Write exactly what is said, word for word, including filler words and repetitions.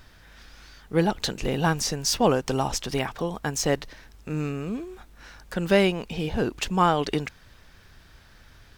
Reluctantly, Lansin swallowed the last of the apple, and said, "Mm?" conveying, he hoped, mild interest.